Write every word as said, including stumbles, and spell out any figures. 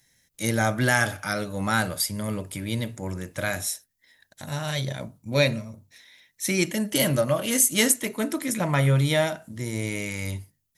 el hablar algo malo, sino lo que viene por detrás. Ah, ya, bueno. Sí, te entiendo, ¿no? Y es, y es, te cuento que es la mayoría de